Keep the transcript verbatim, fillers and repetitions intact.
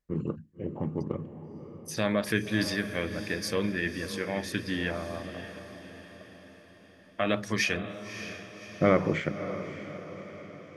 Mmh, je comprends pas. Ça m'a fait plaisir, euh, Mackenson, et bien sûr, on se dit à, à la prochaine. À la prochaine.